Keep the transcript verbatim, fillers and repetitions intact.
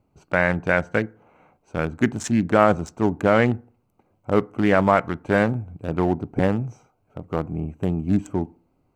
It's fantastic. So it's good to see you guys are still going. Hopefully I might return. That all depends. If I've got anything useful